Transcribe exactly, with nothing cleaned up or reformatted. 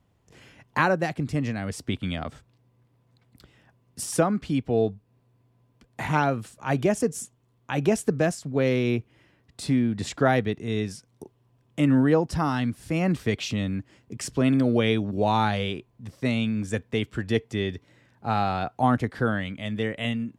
Out of that contingent I was speaking of, some people have, I guess it's, I guess the best way to describe it is in real time fan fiction explaining away why the things that they've predicted uh, aren't occurring. And they're, and